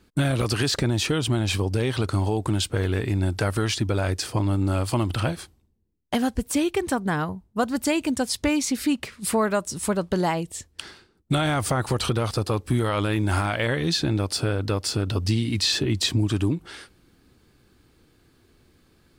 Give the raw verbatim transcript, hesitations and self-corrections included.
Nou ja, dat risk en insurance manager wel degelijk een rol kunnen spelen in het diversity beleid van een, uh, van een bedrijf. En wat betekent dat nou? Wat betekent dat specifiek voor dat, voor dat beleid? Nou ja, vaak wordt gedacht dat dat puur alleen H R is en dat, uh, dat, uh, dat die iets, iets moeten doen.